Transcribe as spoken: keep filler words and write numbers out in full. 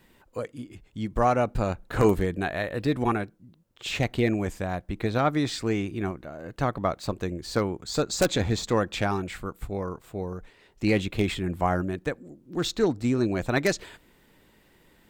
You brought up uh, COVID, and I, I did want to check in with that because obviously, you know, talk about something so, so such a historic challenge for, for, for the education environment that we're still dealing with. And I guess